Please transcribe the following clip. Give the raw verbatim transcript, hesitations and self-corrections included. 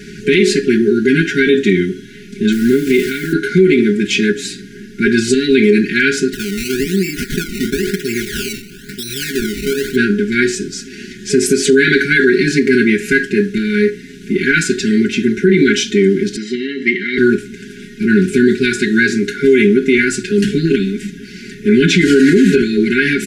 Basically, what we're going to try to do is remove the outer coating of the chips by dissolving it in acetone. We're going to basically get the first mount devices. Since the ceramic hybrid isn't going to be affected by the acetone, what you can pretty much do is dissolve the outer, I don't know, thermoplastic resin coating with the acetone, pull it off, and once you've removed it all, what I have